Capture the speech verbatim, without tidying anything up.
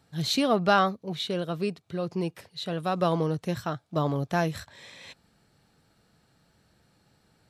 השיר הבא הוא של רביד פלוטניק, שלווה בארמונותיך, בארמונותייך.